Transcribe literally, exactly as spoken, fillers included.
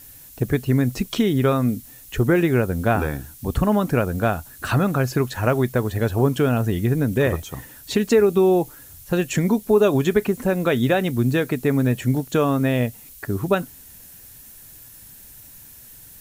대표팀은 특히 이런 조별리그라든가 네. 뭐 토너먼트라든가 가면 갈수록 잘하고 있다고 제가 저번 주에 나와서 얘기했는데 그렇죠. 실제로도 사실 중국보다 우즈베키스탄과 이란이 문제였기 때문에 중국전의 그 후반